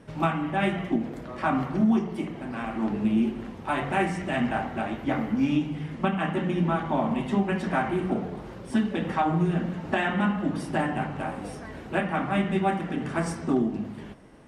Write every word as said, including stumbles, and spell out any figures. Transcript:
มันได้ถูกทำด้วยเจตนารมณ์นี้ภายใต้สแตนดาร์ดใดอย่างนี้มันอาจจะมีมาก่อนในช่วงรัชกาลที่หกซึ่งเป็นเขาเงื่อนแต่มันถูกสแตนดาร์ดไดซ์และทำให้ไม่ว่าจะเป็นคัสตูม